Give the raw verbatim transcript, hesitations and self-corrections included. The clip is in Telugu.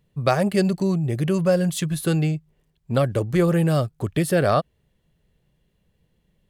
బ్యాంక్ ఎందుకు నెగెటివ్ బ్యాలెన్స్ చూపిస్తోంది? నా డబ్బు ఎవరైనా కొట్టేసారా?